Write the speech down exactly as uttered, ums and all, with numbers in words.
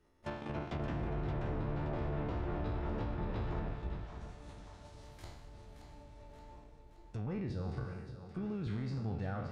The wait is over. Hulu's Reasonable Doubt